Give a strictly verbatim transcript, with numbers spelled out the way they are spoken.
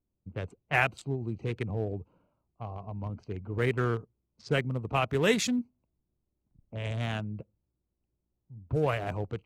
that's absolutely taken hold uh, amongst a greater segment of the population. And boy, I hope it